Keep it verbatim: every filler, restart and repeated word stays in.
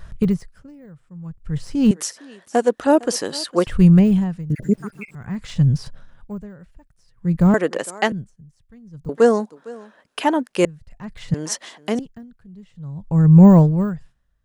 It is clear from what proceeds that the purposes which we may have in our actions, or their effects regarded as ends and springs of the will, cannot give to actions any unconditional or moral worth.